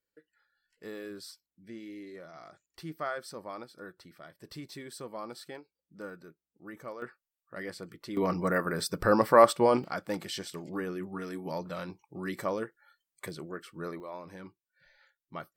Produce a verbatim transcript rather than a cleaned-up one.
is the uh, T five Sylvanas, or T five, the T two Sylvanas skin, the, the recolor, or I guess that'd be T one, whatever it is. The Permafrost one, I think it's just a really, really well done recolor because it works really well on him. My